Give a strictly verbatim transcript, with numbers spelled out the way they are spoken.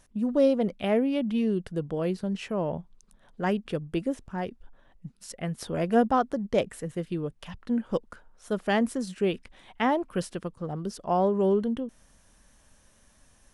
You wave an airy adieu to the boys on shore, light your biggest pipe, and swagger about the decks as if you were Captain Hook, Sir Francis Drake, and Christopher Columbus all rolled into